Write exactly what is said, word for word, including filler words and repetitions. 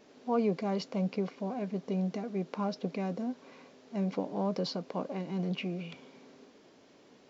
All you guys, thank you for everything that we passed together and for all the support and energy.